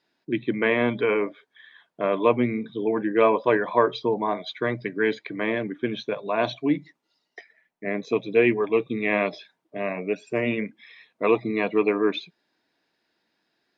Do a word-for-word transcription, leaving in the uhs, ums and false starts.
the command of uh, loving the Lord your God with all your heart, soul, mind, and strength, the greatest command. We finished that last week. And so today we're looking at uh, the same, or looking at rather verse